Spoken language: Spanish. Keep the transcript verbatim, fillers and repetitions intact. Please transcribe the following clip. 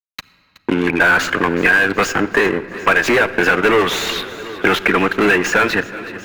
y la astronomía es bastante parecida a pesar de los, de los kilómetros de distancia.